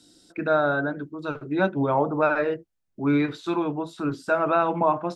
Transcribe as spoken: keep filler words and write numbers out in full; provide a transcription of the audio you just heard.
كده لاند كروزر ديت، ويقعدوا بقى ايه، ويفصلوا يبصوا للسما بقى هم